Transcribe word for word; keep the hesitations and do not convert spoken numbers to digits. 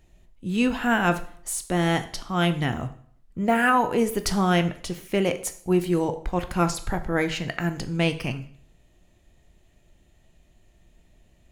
You have spare time now. Now is the time to fill it with your podcast preparation and making.